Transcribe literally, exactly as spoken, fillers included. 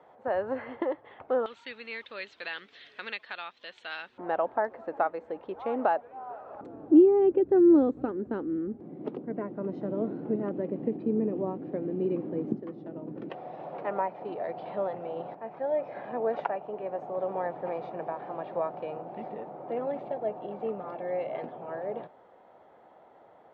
says little souvenir toys for them. I'm gonna cut off this uh, metal part because it's obviously keychain, but yeah, get them a little something something. We're back on the shuttle. We had like a fifteen minute walk from the meeting place to the shuttle. And my feet are killing me. I feel like I wish Viking gave us a little more information about how much walking. They did. They only said like easy, moderate, and hard.